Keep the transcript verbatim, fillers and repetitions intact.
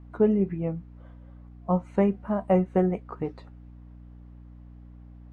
equilibrium of vapor over liquid.